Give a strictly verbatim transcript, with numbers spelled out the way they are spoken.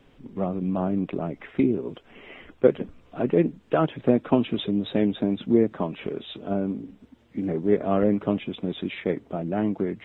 rather mind-like field. But I don't doubt if they're conscious in the same sense we're conscious. Um, you know, we, our own consciousness is shaped by language,